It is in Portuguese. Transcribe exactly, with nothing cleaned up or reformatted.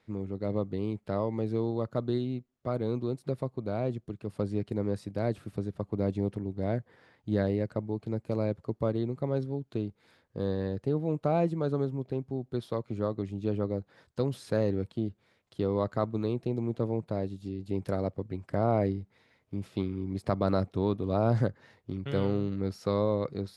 Eu jogava bem e tal, mas eu acabei parando antes da faculdade, porque eu fazia aqui na minha cidade, fui fazer faculdade em outro lugar, e aí acabou que naquela época eu parei e nunca mais voltei. Eh, tenho vontade, mas ao mesmo tempo o pessoal que joga hoje em dia joga tão sério aqui, que eu acabo nem tendo muita vontade de, de entrar lá pra brincar e, enfim, me estabanar todo lá. Então Hum. eu só, eu